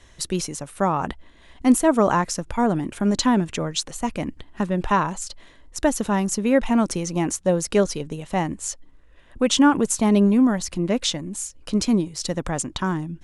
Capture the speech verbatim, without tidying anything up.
species of fraud, and several acts of Parliament from the time of George the Second have been passed, specifying severe penalties against those guilty of the offence, which, notwithstanding numerous convictions, continues to the present time.